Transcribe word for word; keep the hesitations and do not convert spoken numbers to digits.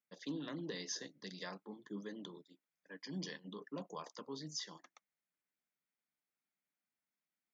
la finlandese degli album più venduti, raggiungendo la quarta posizione.